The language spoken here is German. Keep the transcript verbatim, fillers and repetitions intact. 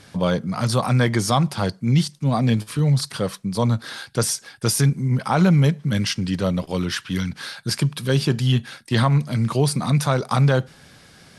arbeiten, also an der Gesamtheit, nicht nur an den Führungskräften, sondern das, das sind alle Mitmenschen, die da eine Rolle spielen. Es gibt welche, die, die haben einen großen Anteil an der